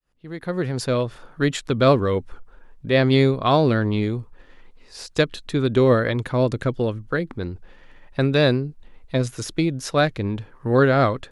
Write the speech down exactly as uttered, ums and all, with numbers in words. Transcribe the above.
He recovered himself, reached the bell rope. "Damn you, I'll learn you." He stepped to the door and called a couple of brakemen, and then, as the speed slackened, roared out,